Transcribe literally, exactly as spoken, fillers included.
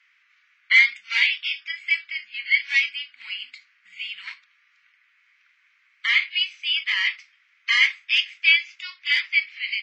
and y-intercept is given by the point zero, and we see that as x tends to plus infinity,